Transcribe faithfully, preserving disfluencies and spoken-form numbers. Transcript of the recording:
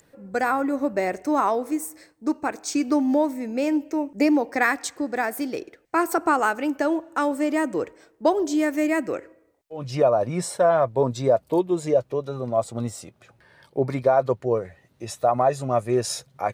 Braulio Roberto Alves, do Partido Movimento Democrático Brasileiro. Passo a palavra, então, ao vereador. Bom dia, vereador. Bom dia, Larissa. Bom dia a todos e a todas do nosso município. Obrigado por estar mais uma vez aqui